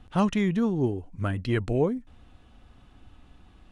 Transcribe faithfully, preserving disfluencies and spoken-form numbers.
How do you do, my dear boy?